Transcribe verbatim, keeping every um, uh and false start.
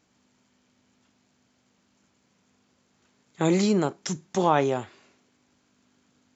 алина тупая